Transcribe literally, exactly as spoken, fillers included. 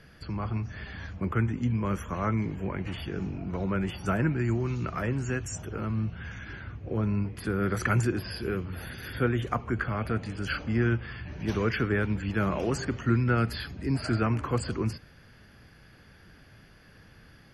zu machen. Man könnte ihn mal fragen, wo eigentlich, ähm, warum er nicht seine Millionen einsetzt. Ähm, und äh, das Ganze ist äh, völlig abgekatert, dieses Spiel. Wir Deutsche werden wieder ausgeplündert. Insgesamt kostet uns